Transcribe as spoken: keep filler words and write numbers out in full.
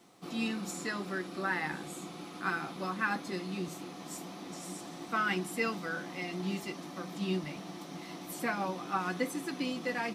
fused silver glass. Uh, well, how to use fine silver and use it for fuming. So uh, this is a bead that I